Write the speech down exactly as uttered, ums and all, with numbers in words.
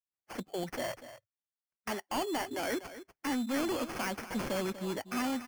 support it. And on that note, I'm really excited to share with you that I have